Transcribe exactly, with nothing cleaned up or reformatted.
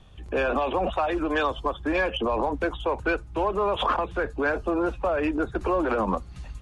É, nós vamos sair do Menos Consciente, nós vamos ter que sofrer todas as consequências de sair desse programa.